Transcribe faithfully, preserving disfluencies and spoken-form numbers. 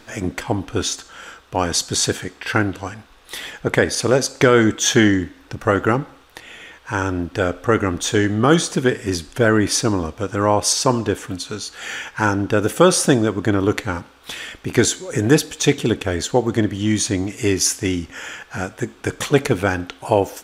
encompassed by a specific trend line. Okay, so let's go to the program. And uh, program two, most of it is very similar, but there are some differences. And uh, the first thing that we're going to look at, because in this particular case, what we're going to be using is the, uh, the, the click event of